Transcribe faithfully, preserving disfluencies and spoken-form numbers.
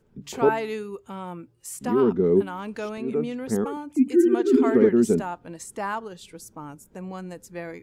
try to um, stop ago, an ongoing students, immune response, it's much harder to stop an established response than one that's very